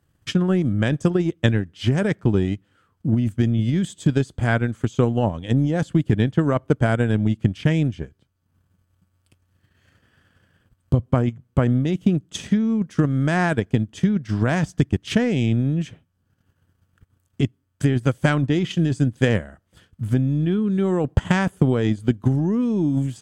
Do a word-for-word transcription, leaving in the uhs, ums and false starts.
emotionally, mentally, energetically, we've been used to this pattern for so long. And yes, we can interrupt the pattern and we can change it. But by by making too dramatic and too drastic a change, it there's the foundation isn't there. The new neural pathways, the grooves